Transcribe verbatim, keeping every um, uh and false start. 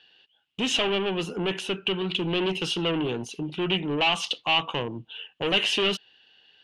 This, however, was unacceptable to many Thessalonians, including last archon, Alexios